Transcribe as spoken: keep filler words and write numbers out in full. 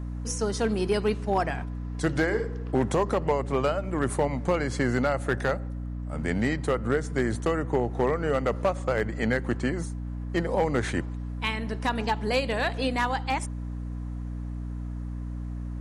social media reporter. Today, we'll talk about land reform policies in Africa and the need to address the historical colonial and apartheid inequities in ownership. And coming up later in our